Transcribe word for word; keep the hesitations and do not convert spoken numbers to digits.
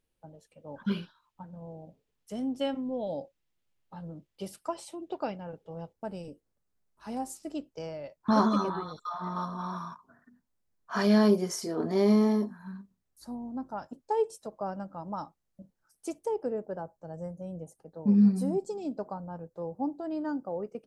たんですけど、はい。あの全然もうあのディスカッションとかになるとやっぱり早すぎて入っていけないんですよね。ああ、早いですよね。そうなんかいち対いちとかなんかまあちっちゃいグループだったら全然いいんですけど、11うん。人とかになると本当になんか置いてき